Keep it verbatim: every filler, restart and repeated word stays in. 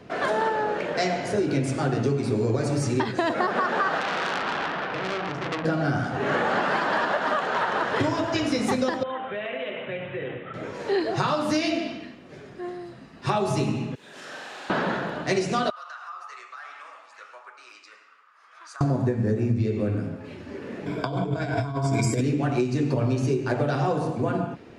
Eh, so you can smile, the joke is over. Why so serious? Two things in Singapore very expensive. Housing, housing. And it's not about the house that you buy, no, it's the property agent. Some of them very weird one. I want to buy a house, he's selling, one agent called me, say, I got a house, you want?